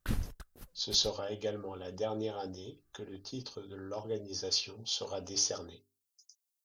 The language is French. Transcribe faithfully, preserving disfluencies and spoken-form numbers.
Ce sera également la dernière année que le titre de l'organisation sera décerné.